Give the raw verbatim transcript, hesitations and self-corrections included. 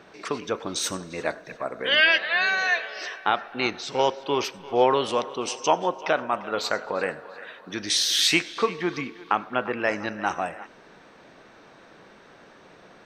শিক্ষক যখন সুন্নি রাখতে পারবেন, আপনি যত বড় যত চমৎকার মাদ্রাসা করেন, যদি শিক্ষক যদি আপনাদের লাইনের না হয়,